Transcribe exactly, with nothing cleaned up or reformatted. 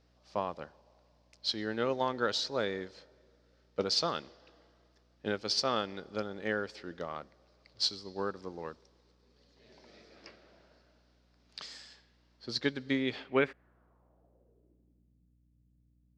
Father. So you're no longer a slave, but a son. And if a son, then an heir through God. This is the word of the Lord. So it's good to be with